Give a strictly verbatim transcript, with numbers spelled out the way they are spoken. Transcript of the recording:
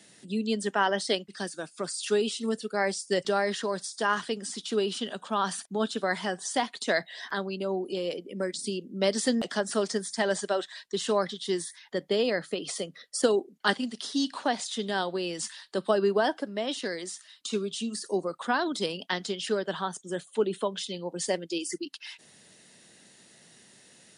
Unions are balloting because of a frustration with regards to the dire short staffing situation across much of our health sector. And we know uh, emergency medicine consultants tell us about the shortages that they are facing. So I think the key question now is that while we welcome measures to reduce overcrowding and to ensure that hospitals are fully functioning over seven days a week,